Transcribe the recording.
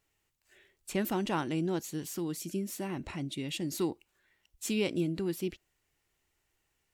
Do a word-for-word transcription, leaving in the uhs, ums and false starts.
前防长雷诺兹诉希金斯案判决胜诉。七月年度 C P